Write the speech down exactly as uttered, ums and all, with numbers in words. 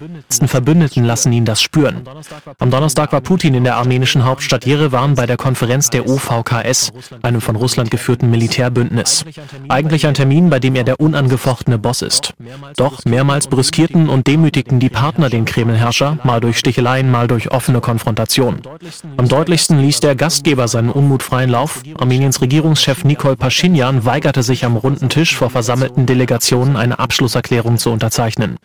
Verbündeten lassen ihn das spüren. Am Donnerstag war Putin in der armenischen Hauptstadt Jerewan bei der Konferenz der O V K S, einem von Russland geführten Militärbündnis. Eigentlich ein Termin, bei dem er der unangefochtene Boss ist. Doch mehrmals brüskierten und demütigten die Partner den Kreml-Herrscher, mal durch Sticheleien, mal durch offene Konfrontation. Am deutlichsten ließ der Gastgeber seinen Unmut freien Lauf. Armeniens Regierungschef Nikol Paschinjan weigerte sich am runden Tisch vor versammelten Delegationen eine Abschlusserklärung zu unterzeichnen.